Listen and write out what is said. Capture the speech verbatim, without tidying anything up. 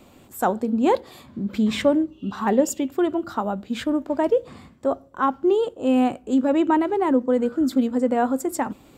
South ইন্ডিয়ার ভীষণ ভালো স্ট্রিট ফুড এবং খাওয়া ভীষণ উপকারী। তো আপনি এইভাবেই বানাবেন। আর উপরে দেখুন ঝুরি ভাজা দেওয়া হচ্ছে চাম